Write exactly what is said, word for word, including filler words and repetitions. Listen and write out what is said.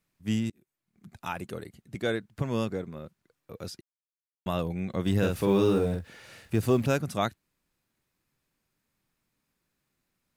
vi... Ej, det gjorde det ikke. Det gør det på en måde, gør det med os meget unge, og vi havde fået, øh, vi havde fået en pladekontrakt.